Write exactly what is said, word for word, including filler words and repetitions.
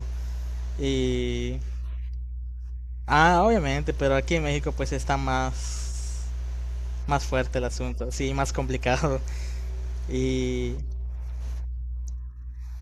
Y... Ah, obviamente, pero aquí en México pues está más, más fuerte el asunto, sí, más complicado. Y